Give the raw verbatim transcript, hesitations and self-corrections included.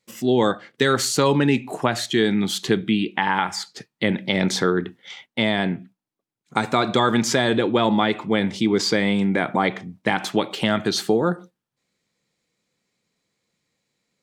floor, there are so many questions to be asked and answered. And I thought Darvin said it well, Mike, when he was saying that, like, that's what camp is for.